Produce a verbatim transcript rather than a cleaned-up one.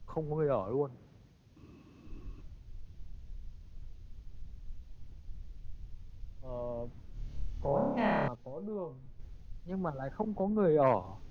Không có người ở luôn. Ờ, có nhà có đường nhưng mà lại không có người ở.